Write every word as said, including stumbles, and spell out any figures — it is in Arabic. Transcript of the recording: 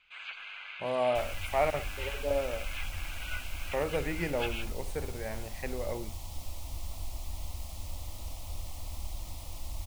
هو فعلا القرار ده القرار ده بيجي لو الأسر يعني حلوة قوي.